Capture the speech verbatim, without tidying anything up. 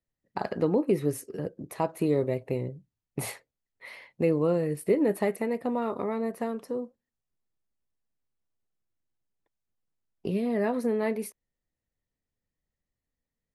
Uh, the movies was uh, top tier back then. They was. Didn't the Titanic come out around that time too? Yeah, that was in the nineties.